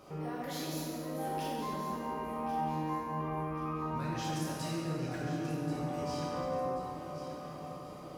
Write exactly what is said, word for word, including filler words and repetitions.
Meine Schwester Tilda, die Königin, den Pech.